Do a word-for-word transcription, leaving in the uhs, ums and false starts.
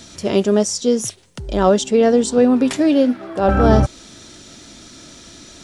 to angel messages, and always treat others the way you want to be treated. God bless.